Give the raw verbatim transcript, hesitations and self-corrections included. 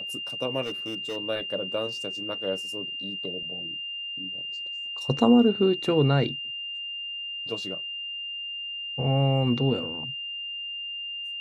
固まる風潮ないから男子たち仲良さそうでいいと思うっていう話です。固まる風潮ない。女子が。あー、どうやろうな。